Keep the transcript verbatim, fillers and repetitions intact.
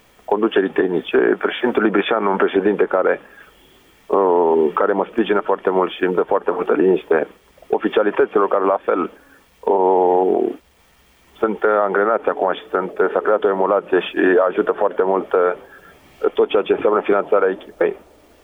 conducerii tehnice, președintele Brișan, un președinte care, uh, care mă sprijină foarte mult și îmi dă foarte multă liniște, oficialităților care la fel uh, sunt angrenați acum și sunt, s-a creat o emulație și ajută foarte mult uh, tot ceea ce înseamnă finanțarea echipei.